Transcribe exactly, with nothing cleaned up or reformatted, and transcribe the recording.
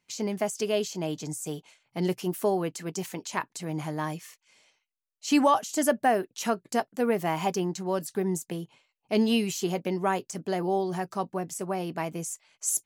an investigation agency and looking forward to a different chapter in her life. She watched as a boat chugged up the river heading towards Grimsby and knew she had been right to blow all her cobwebs away by this